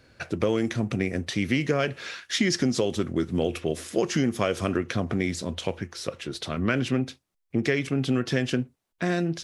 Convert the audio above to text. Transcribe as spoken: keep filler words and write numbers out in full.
At the Boeing Company and T V Guide, she has consulted with multiple Fortune five hundred companies on topics such as time management, engagement and retention, and